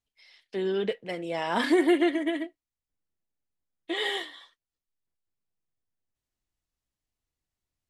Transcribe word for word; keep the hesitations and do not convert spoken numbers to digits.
Food, then yeah.